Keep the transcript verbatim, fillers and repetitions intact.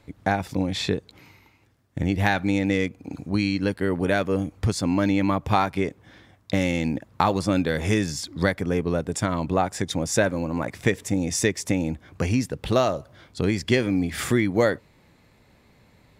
affluent shit. And he'd have me in there, weed, liquor, whatever, put some money in my pocket. And I was under his record label at the time, Block six one seven, when I'm like fifteen, sixteen. But he's the plug, so he's giving me free work.